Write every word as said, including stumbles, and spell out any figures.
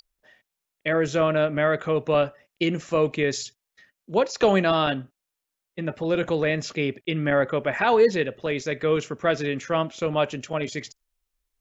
Arizona, Maricopa in focus. What's going on in the political landscape in Maricopa? How is it a place that goes for President Trump so much in twenty sixteen?